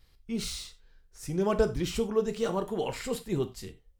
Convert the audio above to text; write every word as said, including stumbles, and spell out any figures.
ইস, সিনেমাটার দৃশ্যগুলো দেখে আমার খুব অস্বস্তি হচ্ছে।